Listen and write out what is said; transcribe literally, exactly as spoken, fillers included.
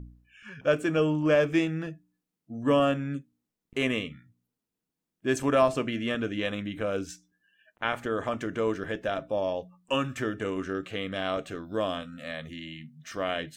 That's an eleven-run inning. This would also be the end of the inning because after Hunter Dozier hit that ball, Unter Dozier came out to run, and he tried